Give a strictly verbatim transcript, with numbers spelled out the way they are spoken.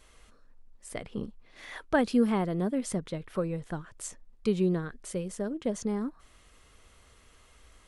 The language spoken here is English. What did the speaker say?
said he. "But you had another subject for your thoughts. Did you not say so just now?"